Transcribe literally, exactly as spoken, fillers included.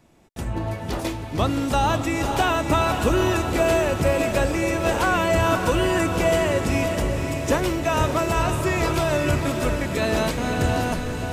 बंदा जीता था खुल के, तेरी गली में आया भूल के जी, चंगा भला सी मैं लुट पुट गया।